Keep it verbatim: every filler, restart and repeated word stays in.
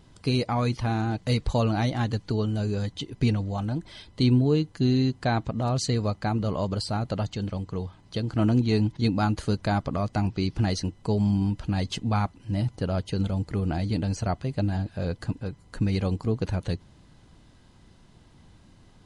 គេឲ្យថា Apple នឹងឯងអាចទទួលនៅពានរង្វាន់ហ្នឹងទីមួយគឺការផ្ដល់សេវាកម្មដ៏ល្អប្រសើរទៅដល់ជនរងគ្រោះអញ្ចឹងក្នុងហ្នឹងយើងយើងបានធ្វើការផ្ដល់តាំងពីផ្នែកសង្គមផ្នែកច្បាប់ណាទៅដល់ជនរងគ្រោះណែយើងដឹងស្រាប់ហើយកាលណាក្មេងរងគ្រោះគឺថាត្រូវ